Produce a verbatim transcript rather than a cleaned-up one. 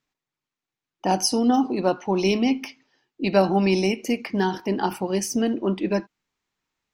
Dazu noch über Polemik, über Homiletik nach den Aphorismen und über